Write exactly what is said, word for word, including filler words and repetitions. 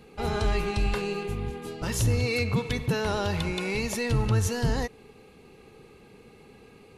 असे गुपित आहे जे उमज